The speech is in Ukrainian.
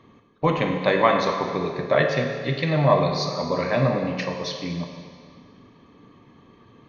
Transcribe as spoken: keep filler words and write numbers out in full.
Потім Тайвань захопили китайці, які не мали з аборигенами нічого спільного.